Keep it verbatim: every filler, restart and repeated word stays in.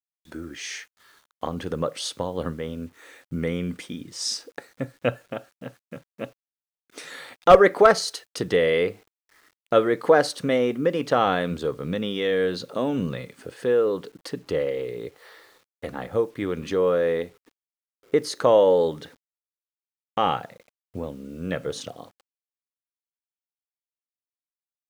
boosh onto the much smaller main main piece. A request today, a request made many times over many years, only fulfilled today, and I hope you enjoy. It's called I Will Never Stop.